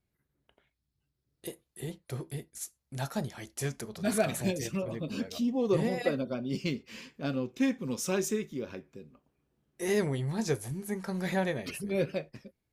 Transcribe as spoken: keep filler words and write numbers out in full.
え、え、ど、え、す中に入ってるってことですか、中に、そのテープそのレコーダーが。キーボードの本体のえ中に、あの、テープの再生機が入ってんの。ー、えーもう今じゃ全然考えられないですね。ね